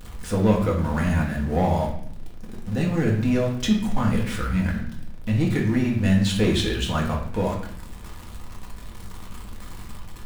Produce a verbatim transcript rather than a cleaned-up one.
The look of Moran and Wall. They were a deal too quiet for him, and he could read men's faces like a book.